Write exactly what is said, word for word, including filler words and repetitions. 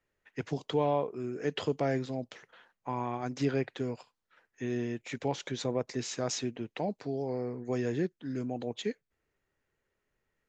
Et pour toi, euh, être par exemple un, un directeur, et tu penses que ça va te laisser assez de temps pour euh, voyager le monde entier?